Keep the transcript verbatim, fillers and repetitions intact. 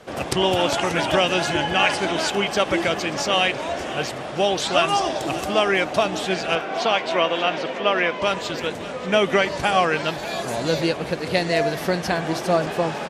Applause from his brothers and a nice little sweet uppercut inside as Walsh lands a flurry of punches, uh, Sykes rather lands a flurry of punches, but no great power in them. Oh, lovely uppercut again there with the front hand this time from